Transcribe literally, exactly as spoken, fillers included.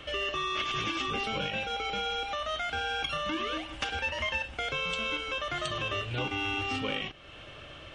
This way. Nope, this way.